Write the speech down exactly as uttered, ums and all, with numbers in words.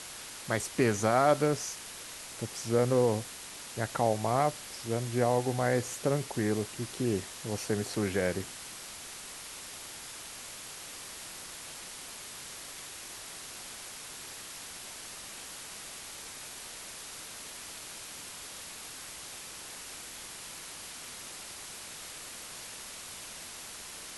mais pesadas. Tô precisando me acalmar, precisando de algo mais tranquilo. O que que você me sugere?